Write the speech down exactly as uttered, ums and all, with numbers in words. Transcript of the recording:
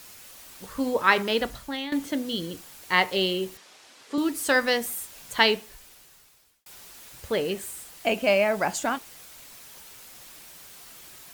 who I made a plan to meet at a food service type place. A K A a restaurant?